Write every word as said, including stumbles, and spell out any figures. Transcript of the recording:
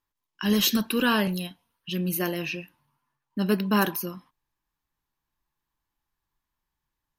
"Ależ naturalnie, że mi zależy, nawet bardzo."